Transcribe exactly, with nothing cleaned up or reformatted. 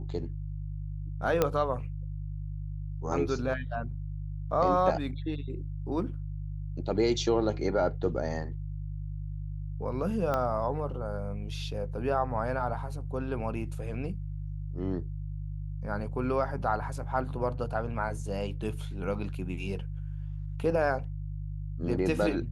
وكده. ايوه طبعا. الحمد كويس. لله يعني. اه انت بيجي لي قول. طبيعة شغلك ايه بقى بتبقى يعني؟ والله يا عمر، آه، مش طبيعة معينة، على حسب كل مريض، فاهمني؟ امم. يعني كل واحد على حسب حالته برضه اتعامل معاه ازاي، طفل راجل كبير كده يعني. اللي بيبقى بتفرق